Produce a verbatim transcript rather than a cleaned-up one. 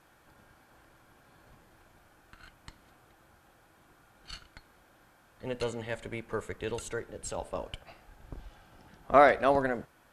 And it doesn't have to be perfect. It'll straighten itself out. All right, now we're going to